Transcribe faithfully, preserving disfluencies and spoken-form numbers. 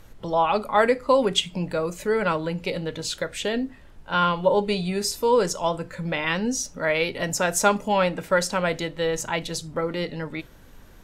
blog article, which you can go through, and I'll link it in the description. Um, what will be useful is all the commands, right? And so at some point, the first time I did this, I just wrote it in a re